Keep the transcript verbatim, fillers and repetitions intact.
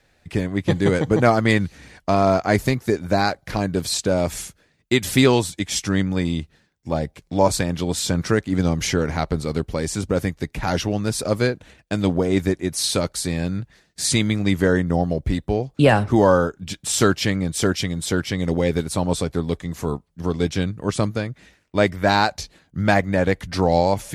We can we can do it. But no, I mean, uh, I think that that kind of stuff, it feels extremely like Los Angeles centric, even though I'm sure it happens other places. But I think the casualness of it and the way that it sucks in seemingly very normal people yeah. who are j- searching and searching and searching in a way that it's almost like they're looking for religion or something. Like that magnetic draw f-